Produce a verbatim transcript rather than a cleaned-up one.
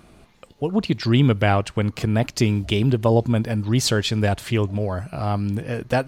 what would you dream about when connecting game development and research in that field more? Um, that